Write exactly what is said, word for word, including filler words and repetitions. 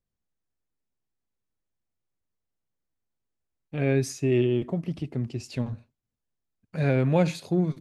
Euh, c'est compliqué comme question. Euh, moi, je trouve